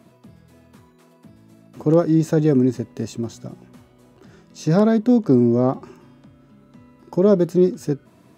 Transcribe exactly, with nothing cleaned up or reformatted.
これはイーサリアムに設定しました。支払いトークンはこれは別に設